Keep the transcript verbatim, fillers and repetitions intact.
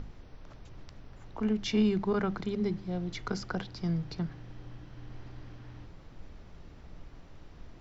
включи егора крида девочка с картинки